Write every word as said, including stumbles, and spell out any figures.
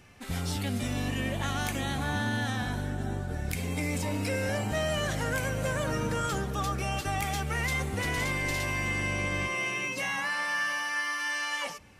시간들을 알아 이젠 끝내야 한다는 걸 forget everything yeah.